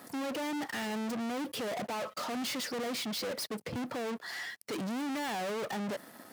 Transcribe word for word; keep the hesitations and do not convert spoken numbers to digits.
again and make it about conscious relationships with people that you know and that